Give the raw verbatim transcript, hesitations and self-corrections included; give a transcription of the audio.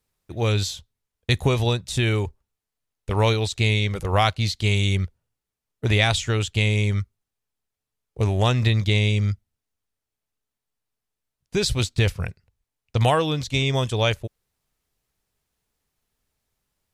it was equivalent to the Royals game or the Rockies game or the Astros game or the London game. This was different. The Marlins game on July fourth.